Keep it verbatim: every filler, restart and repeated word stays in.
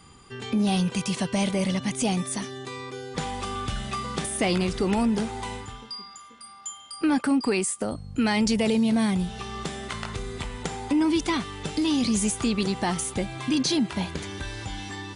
Niente ti fa perdere la pazienza. Sei nel tuo mondo? Ma con questo mangi dalle mie mani. Novità, le irresistibili paste di Gympet.